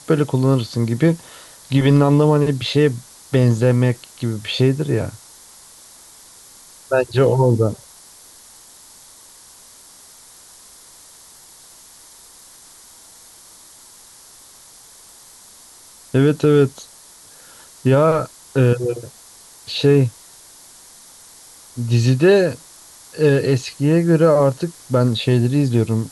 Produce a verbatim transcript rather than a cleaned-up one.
böyle kullanırsın gibi. Gibinin anlamı hani bir şeye benzemek gibi bir şeydir ya. Bence orada. Evet, evet. Ya e, şey dizide e, eskiye göre artık ben şeyleri izliyorum.